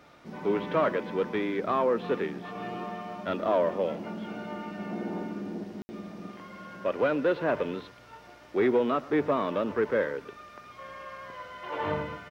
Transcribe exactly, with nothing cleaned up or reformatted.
whose targets would be our cities and our homes. But when this happens, we will not be found unprepared.